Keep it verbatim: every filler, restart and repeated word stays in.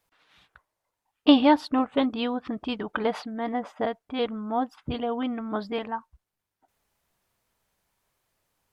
Ihi snulfan-d yiwet n tiddukkla semman-as Tilmuz, tilawin n Mozilla.